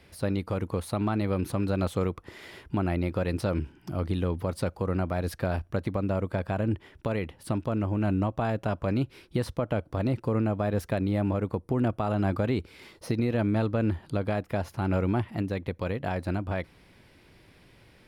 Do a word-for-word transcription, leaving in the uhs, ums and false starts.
सैनिकहरूको सम्मान एवं सम्झना स्वरूप मनाइने गरिन्छ। अघिल्लो वर्ष कोरोना भाइरसका प्रतिबन्धहरूका कारण परेड सम्पन्न हुन नपाए तापनि यसपटक भने कोरोना भाइरसका नियमहरूको पूर्ण पालना गरी सिडनी र मेलबर्न लगायतका स्थानहरूमा एन्जाक्टे परेड आयोजना भएको